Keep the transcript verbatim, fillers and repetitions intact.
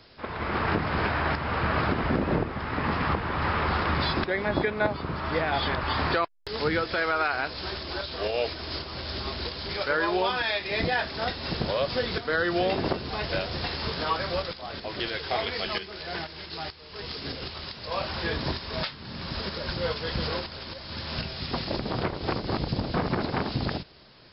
You think that's good enough? Yeah. yeah. John, what do you got to say about that, Ed? Warm. Very warm? What? Is it very warm? Yeah. I'll give it a couple if I could.